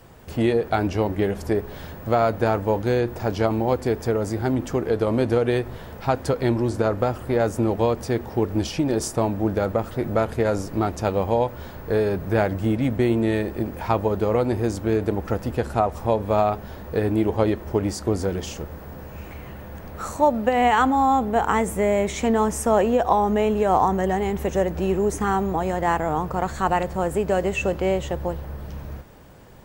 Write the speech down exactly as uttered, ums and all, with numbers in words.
انجام گرفته و در واقع تجمعات اعتراضی همینطور ادامه داره. حتی امروز در برخی از نقاط کردنشین استانبول در برخی از منطقه ها درگیری بین هواداران حزب دموکراتیک خلق‌ها و نیروهای پلیس گزارش شد. خب اما از شناسایی عامل یا عاملان انفجار دیروز هم آیا در آنکارا خبر تازه‌ای داده شده شپل؟